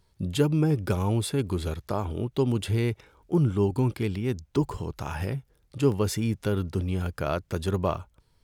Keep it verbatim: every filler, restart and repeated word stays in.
جب میں گاؤں سے گزرتا ہوں تو مجھے ان لوگوں کے لیے دکھ ہوتا ہے جو وسیع تر دنیا کا تجربہ